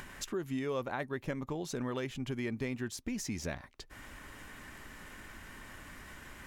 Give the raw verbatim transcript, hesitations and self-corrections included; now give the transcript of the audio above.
Review of agrochemicals in relation to the Endangered Species Act.